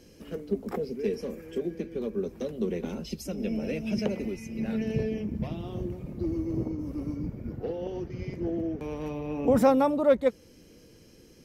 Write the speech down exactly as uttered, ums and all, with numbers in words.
한 토크 콘서트에서 조국 대표가 불렀던 노래가 십삼 년 만에 화제가 되고 있습니다. 울산 남구를